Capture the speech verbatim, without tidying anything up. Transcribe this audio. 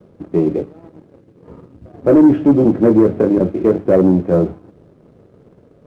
vége. Ha nem is tudunk megérteni az értelmünkkel,